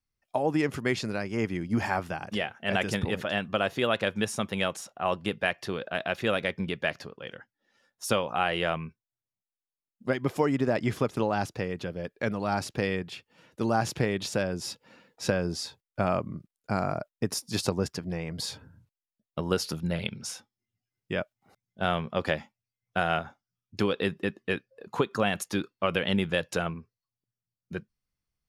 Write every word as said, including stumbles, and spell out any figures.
all the information that I gave you, you have that. Yeah, and I can, point. if and but I feel like I've missed something else. I'll get back to it. I, I feel like I can get back to it later. So I um, right before you do that, you flip to the last page of it, and the last page, the last page says says um, uh, it's just a list of names. A list of names. Yep. Um. Okay. Uh. Do it. It. It. it quick glance. Do are there any that um. that